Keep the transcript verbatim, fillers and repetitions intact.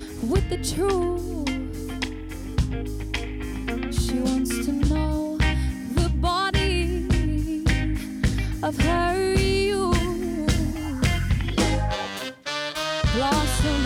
with the truth. She wants to know the body of her youth. Blossom